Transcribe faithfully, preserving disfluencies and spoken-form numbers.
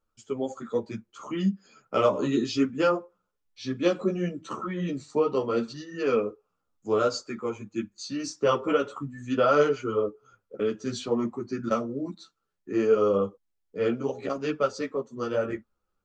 justement fréquenté de truies. Alors, y- j'ai bien, j'ai bien connu une truie une fois dans ma vie. euh, voilà, c'était quand j'étais petit. C'était un peu la truie du village. euh, elle était sur le côté de la route et, euh, et elle nous regardait passer quand on allait à l'école.